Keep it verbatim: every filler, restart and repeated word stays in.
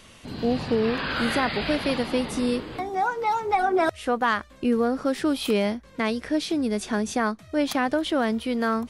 芜湖，一架不会飞的飞机。说吧，语文和数学哪一科是你的强项？为啥都是玩具呢？